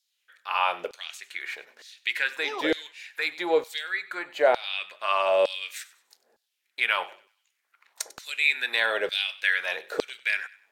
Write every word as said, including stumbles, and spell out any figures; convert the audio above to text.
on the prosecution, because they really? do they do a very good job of, you know, putting the narrative out there that it could have been